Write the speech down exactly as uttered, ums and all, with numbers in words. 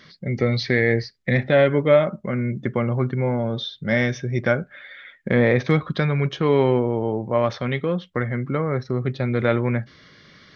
Entonces, en esta época, en, tipo en los últimos meses y tal, eh, estuve escuchando mucho Babasónicos, por ejemplo, estuve escuchando el álbum